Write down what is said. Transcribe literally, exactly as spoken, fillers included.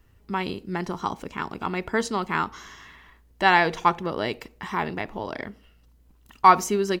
my mental health account, like on my personal account, that I talked about like having bipolar. Obviously it was like